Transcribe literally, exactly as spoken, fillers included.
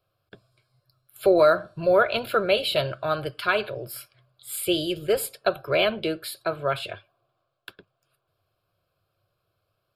For more information on the titles, see List of Grand Dukes of Russia.